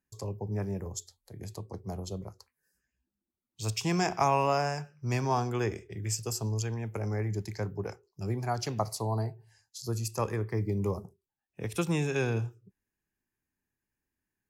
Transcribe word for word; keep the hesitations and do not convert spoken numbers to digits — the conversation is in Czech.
dostal poměrně dost, takže to pojďme rozebrat. Začněme ale mimo Anglii, i když se to samozřejmě Premier League dotýkat bude. Novým hráčem Barcelony se totiž stal Ilkay Gündoğan. Jak to zní,